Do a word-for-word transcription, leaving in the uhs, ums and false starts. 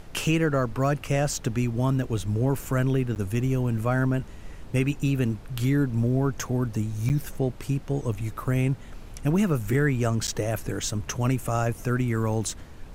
catered our broadcast to be one that was more friendly to the video environment, maybe even geared more toward the youthful people of Ukraine. And we have a very young staff there, some twenty-five, thirty-year-olds